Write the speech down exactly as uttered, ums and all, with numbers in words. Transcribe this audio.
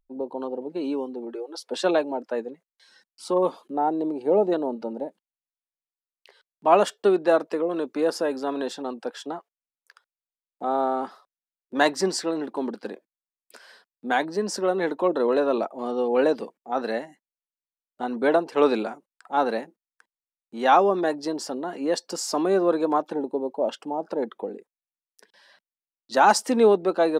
ಆಗಬೇಕು ಅನ್ನೋದ್ರ ಬಗ್ಗೆ ಈ ಒಂದು ವಿಡಿಯೋನ ಸ್ಪೆಷಲ್ ಆಗಿ ಮಾಡ್ತಾ ಇದ್ದೀನಿ. ಸೊ ನಾನು ನಿಮಗೆ ಹೇಳೋದೇನು ಅಂತಂದರೆ, ಭಾಳಷ್ಟು ವಿದ್ಯಾರ್ಥಿಗಳು ನೀವು ಪಿ ಎಸ್ ಐ ಎಕ್ಸಾಮಿನೇಷನ್ ಅಂದ ತಕ್ಷಣ ಮ್ಯಾಗ್ಝಿನ್ಸ್ಗಳನ್ನ ಹಿಡ್ಕೊಂಡ್ಬಿಡ್ತೀರಿ. ಮ್ಯಾಗ್ಝಿನ್ಸ್ಗಳನ್ನು ಹಿಡ್ಕೊಳ್ರಿ, ಒಳ್ಳೇದಲ್ಲ, ಅದು ಒಳ್ಳೆಯದು. ಆದರೆ ನಾನು ಬೇಡ ಅಂತ ಹೇಳೋದಿಲ್ಲ. ಆದರೆ ಯಾವ ಮ್ಯಾಗ್ಝಿನ್ಸನ್ನು ಎಷ್ಟು ಸಮಯದವರೆಗೆ ಮಾತ್ರ ಹಿಡ್ಕೋಬೇಕು ಅಷ್ಟು ಮಾತ್ರ ಇಟ್ಕೊಳ್ಳಿ. ಜಾಸ್ತಿ ನೀವು ಓದಬೇಕಾಗಿರೋ